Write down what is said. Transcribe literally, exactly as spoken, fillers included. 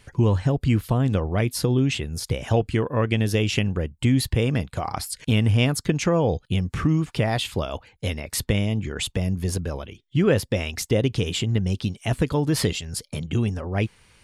who will help you find the right solutions to help your organization reduce payment costs, enhance control, improve cash flow, and expand your spend visibility. U S Bank's dedication to making ethical decisions and doing the right